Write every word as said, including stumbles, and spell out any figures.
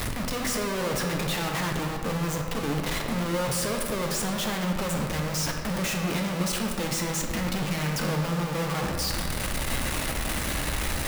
It takes so little to make a child happy, but it is a pity, in a world so full of sunshine and pleasant things, that there should be any wistful faces, empty hands, or lonely low hearts.